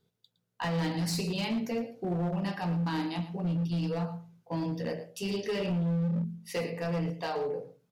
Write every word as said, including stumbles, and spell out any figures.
Al año siguiente hubo una campaña punitiva contra Til-Garimmun cerca del Tauro.